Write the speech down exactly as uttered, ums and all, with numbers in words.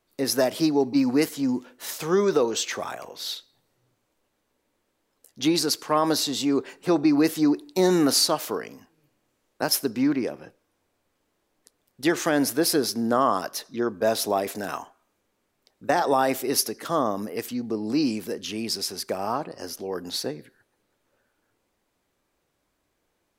is that he will be with you through those trials. Jesus promises you he'll be with you in the suffering. That's the beauty of it. Dear friends, this is not your best life now. That life is to come if you believe that Jesus is God as Lord and Savior.